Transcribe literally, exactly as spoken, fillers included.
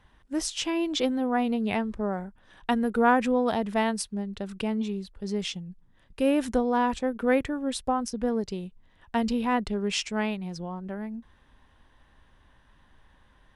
This change in the reigning emperor and the gradual advancement of Genji's position gave the latter greater responsibility, and he had to restrain his wandering.